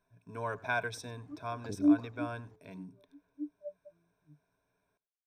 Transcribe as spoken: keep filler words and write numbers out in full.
Nora Patterson, Thomas Oniban, and